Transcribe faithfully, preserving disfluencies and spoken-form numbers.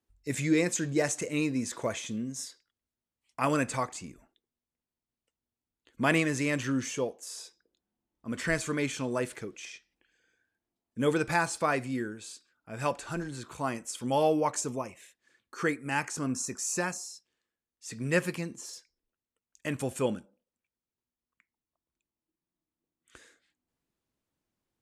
If you answered yes to any of these questions, I want to talk to you. My name is Andrew Schultz. I'm a transformational life coach. And over the past five years, I've helped hundreds of clients from all walks of life create maximum success, significance, and fulfillment.